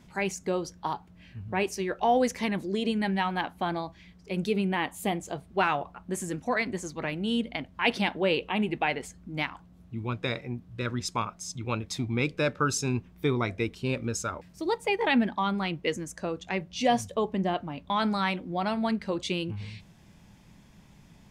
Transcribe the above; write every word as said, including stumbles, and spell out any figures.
price goes up, mm-hmm. right? So you're always kind of leading them down that funnel and giving that sense of, wow, this is important, this is what I need, and I can't wait, I need to buy this now. You want that in that response. You want it to make that person feel like they can't miss out. So let's say that I'm an online business coach. I've just mm-hmm. opened up my online one-on-one coaching. Mm-hmm.